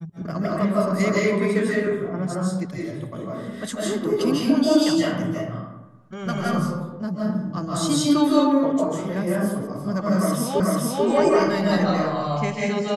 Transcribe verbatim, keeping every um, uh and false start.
なんかアメリカのその英語勉強してる話してた人とかで、まあ、チョコレート健康にいいじゃんみたいな。なんかさ、なんだあの心臓の量をちょっと減らすとかさ、まあ、だからそう、そうは言わないんだよね。